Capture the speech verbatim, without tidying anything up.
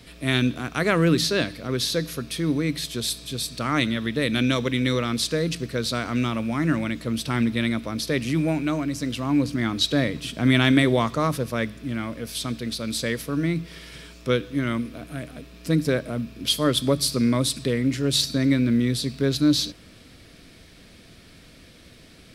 And I got really sick. I was sick for two weeks, just, just dying every day. And nobody knew it on stage because I, I'm not a whiner when it comes time to getting up on stage. You won't know anything's wrong with me on stage. I mean, I may walk off if I, you know, if something's unsafe for me. But, you know, I, I think that uh, as far as what's the most dangerous thing in the music business,